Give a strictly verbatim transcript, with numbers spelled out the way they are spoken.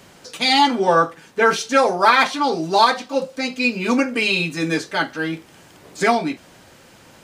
can work. There's still rational, logical thinking human beings in this country. It's the only